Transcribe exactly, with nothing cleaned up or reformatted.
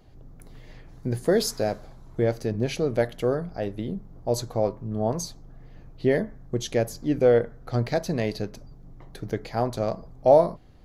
In the first step, we have the initial vector I V, also called nonce, here, which gets either concatenated to the counter or